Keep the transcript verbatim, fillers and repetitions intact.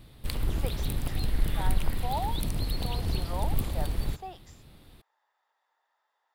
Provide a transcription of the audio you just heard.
six three nine four two zero seven six.